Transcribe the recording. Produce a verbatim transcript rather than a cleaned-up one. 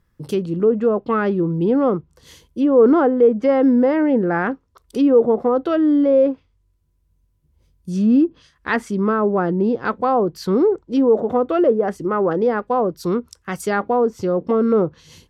ìkejì lójú ọpọ́n ayò mìíràn. Ihò náà lè jẹ́ mẹ́rìnlá. Ihò kọ̀ọ̀kan tó lè yí a sì máa wà ní apá ọ̀tún. Ihò kọ̀ọ̀kan tó lè yí a sì máa wà ní apá ọ̀tún àti apá òsì ọpọ́n náà.